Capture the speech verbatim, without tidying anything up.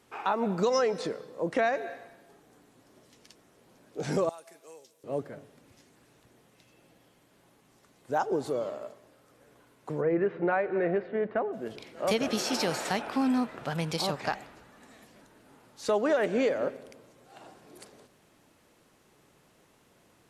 I'm going to, okay? Okay. That was a greatest night in the history of television. Okay. テレビ史上最高の場面でしょうか。So we are here